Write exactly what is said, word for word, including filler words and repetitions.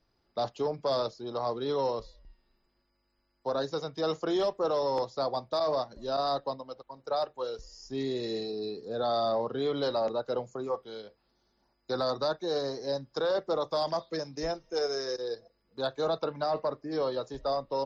las chumpas y los abrigos, por ahí se sentía el frío, pero se aguantaba. Ya cuando me tocó entrar, pues sí, era horrible. La verdad que era un frío que, que la verdad que entré, pero estaba más pendiente de, de a qué hora terminaba el partido, y así estaban todos